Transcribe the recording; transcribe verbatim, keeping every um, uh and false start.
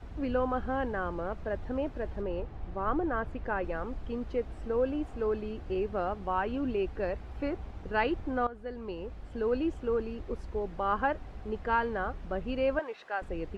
विलोमः नाम प्रथमे प्रथमे वामनासिकायां किञ्चित् स्लोली स्लोली एव वायु लेकर फिर राइट नोजल में स्लोली स्लोली उसको बाहर निकालना बहिरेव निष्कासयति।